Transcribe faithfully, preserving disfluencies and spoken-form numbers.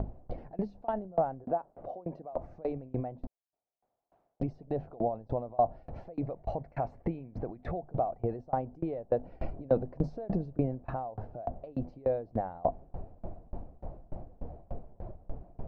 And just finally, Miranda, that point about framing you mentioned, a really significant one. It's one of our favourite podcast themes that we talk about here, this idea that, you know, the Conservatives have been in power for eight years now,